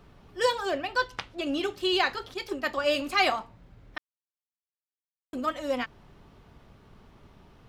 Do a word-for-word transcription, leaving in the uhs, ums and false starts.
เรื่องอื่นแม่งก็อย่างนี้ทุกทีอ่ะก็คิดถึงแต่ตัวเองไม่ใช่เหรอถึงคนอื่นอ่ะ